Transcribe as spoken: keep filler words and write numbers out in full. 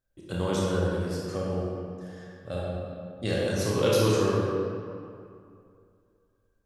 annoys me or he gets in trouble. Um, yeah, and so that's those are